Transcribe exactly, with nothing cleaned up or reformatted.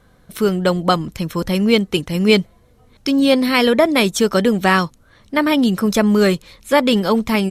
phường Đồng Bẩm, thành phố Thái Nguyên, tỉnh Thái Nguyên. Tuy nhiên, hai lô đất này chưa có đường vào. Năm hai nghìn không trăm mười, gia đình ông Thành